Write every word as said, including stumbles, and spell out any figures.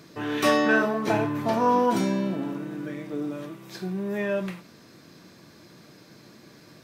Now I'm back home, make love to him.